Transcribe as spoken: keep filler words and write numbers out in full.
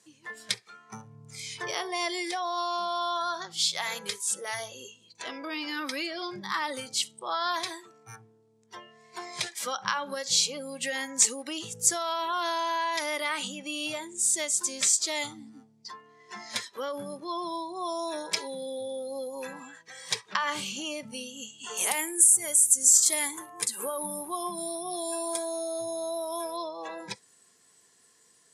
Yeah, let love shine its light and bring a real knowledge forth for our children to be taught. I hear the ancestors chant. Whoa, whoa, whoa. I hear the ancestors chant. Whoa, whoa, whoa.